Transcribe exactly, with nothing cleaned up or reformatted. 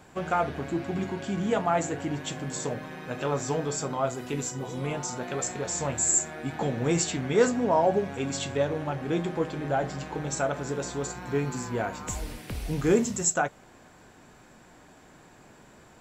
pancado, porque o público queria mais daquele tipo de som, daquelas ondas sonoras, daqueles movimentos, daquelas criações. E com este mesmo álbum, eles tiveram uma grande oportunidade de começar a fazer as suas grandes viagens. Um grande destaque